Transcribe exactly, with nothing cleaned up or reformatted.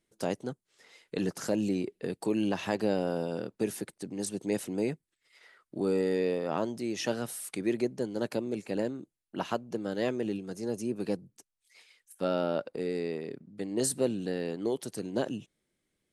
بتاعتنا اللي تخلي كل حاجة بيرفكت بنسبة مية في المية. وعندي شغف كبير جدا ان انا اكمل كلام لحد ما نعمل المدينة دي بجد. فبالنسبة لنقطة النقل،